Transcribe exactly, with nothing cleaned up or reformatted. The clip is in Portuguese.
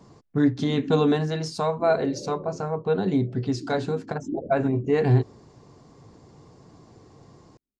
Porque pelo menos ele só, va- ele só passava pano ali. Porque se o cachorro ficasse na casa inteira,